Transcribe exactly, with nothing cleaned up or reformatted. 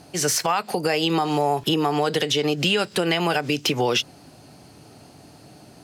Za svakoga imamo, imamo određeni dio, to ne mora biti vožnja.